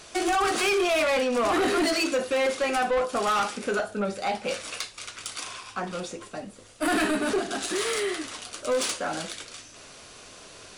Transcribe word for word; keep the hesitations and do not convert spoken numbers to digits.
No one's in here anymore. I'm going to leave the first thing I bought to last because that's the most epic and most expensive. Oh, Santa.